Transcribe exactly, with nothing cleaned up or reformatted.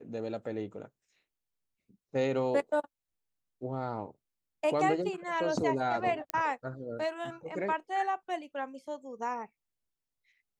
de ver la película. Pero, Pero wow. Es que al final, o sea, es verdad, ajá, pero en, en parte de la película me hizo dudar.